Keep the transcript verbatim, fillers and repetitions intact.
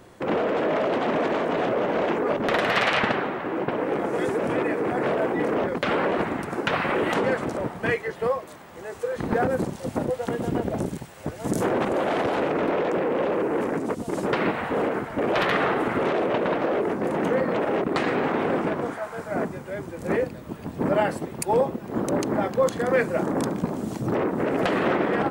Μέγιστο είναι τρεις χιλιάδες οκτακόσια πενήντα μέτρα. μέτρα και το εμ τζι τρία, δραστικό οκτακόσια μέτρα.